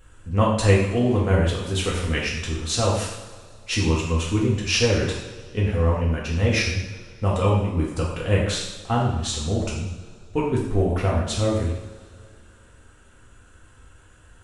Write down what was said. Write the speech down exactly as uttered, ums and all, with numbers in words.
did not take all the merit of this reformation to herself. She was most willing to share it, in her own imagination, not only with Doctor X and Mister Morton, but with poor Clarence Hervey.